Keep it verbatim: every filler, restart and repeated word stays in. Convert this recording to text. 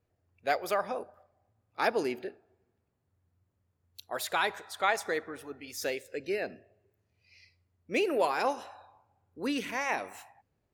That was our hope. I believed it. Our sky, skyscrapers would be safe again. Meanwhile, we have